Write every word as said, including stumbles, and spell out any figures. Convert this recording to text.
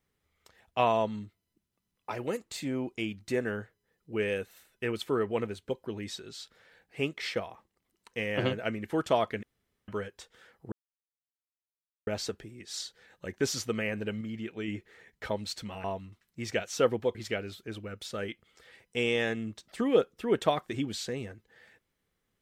Um, I went to a dinner with, it was for one of his book releases, Hank Shaw. And mm-hmm. I mean, if we're talking elaborate recipes, like this is the man that immediately comes to mind. Um, he's got several books. He's got his, his website, and through a, through a talk that he was saying,